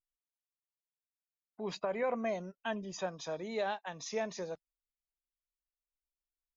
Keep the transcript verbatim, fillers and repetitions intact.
Posteriorment en llicenciaria en Ciències Econòmiques.